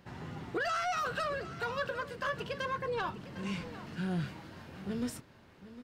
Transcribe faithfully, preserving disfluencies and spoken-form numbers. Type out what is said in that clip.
Wala yan! Kamu cuma tadi kita makan ya? Eh, lemes.